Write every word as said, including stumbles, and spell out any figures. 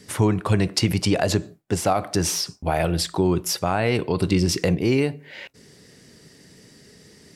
Phone Connectivity, also besagtes Wireless Go zwei oder dieses M E.